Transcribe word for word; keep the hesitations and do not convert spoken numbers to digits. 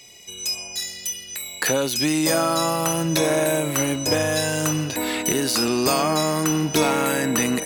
'Cause beyond every bend is a long blinding